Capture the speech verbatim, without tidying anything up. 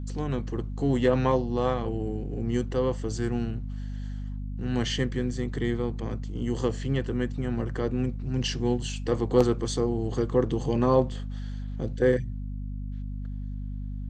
Barcelona, porque com o Yamal lá, o, o miúdo estava a fazer um, uma Champions incrível, pá. E o Rafinha também tinha marcado muito- muitos golos, estava quase a passar o recorde do Ronaldo, até.